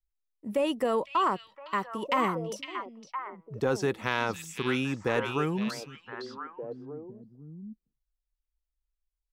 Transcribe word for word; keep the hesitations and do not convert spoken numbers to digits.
They go up at the end. Does it have three bedrooms?